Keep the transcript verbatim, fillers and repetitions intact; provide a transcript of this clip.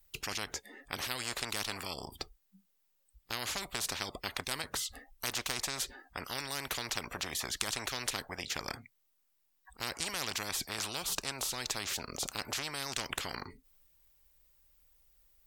project and how you can get involved. Our hope is to help academics, educators, and online content producers get in contact with each other. Our email address is lostincitations at gmail dot com.